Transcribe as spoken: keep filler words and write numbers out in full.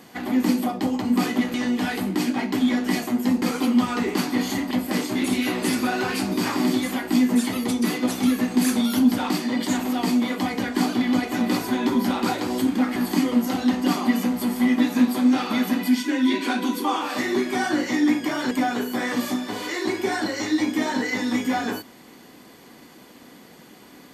Wir sind verboten, weil wir ihren greifen. I P-Adressen sind Gold und Male. Der Shit gefälscht, wir gehen über Leichen. Ihr sagt, wir sind kriminell, doch wir sind nur die User. Im Knast saugen wir weiter, Copyright sind was für Loser. Tupac ist für uns alle da. Wir sind zu viel, wir sind zu nah, wir sind zu schnell, ihr könnt uns mal. Illegale, illegale, illegale Fans. Illegale, illegale, illegale